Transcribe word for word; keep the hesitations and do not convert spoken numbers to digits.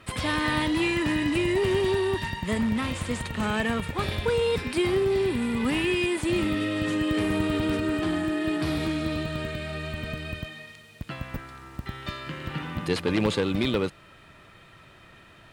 Time you knew the nicest part of what we do is you. Despedimos el mil novecientos